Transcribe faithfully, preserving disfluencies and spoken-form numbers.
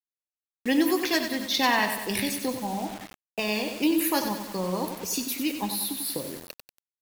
Le nouveau club de jazz et restaurant est, une fois encore, situé en sous-sol.